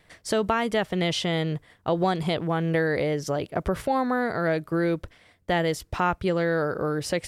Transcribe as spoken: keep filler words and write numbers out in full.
So by definition, a one-hit wonder is like a performer or a group that is popular or, or su-